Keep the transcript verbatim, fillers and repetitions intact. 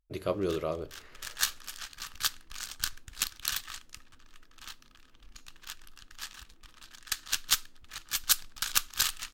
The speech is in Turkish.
DiCaprio'dur abi.